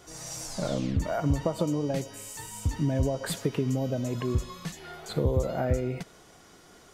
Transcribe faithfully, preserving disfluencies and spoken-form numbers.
Um, I'm a person who likes my work speaking more than I do. So I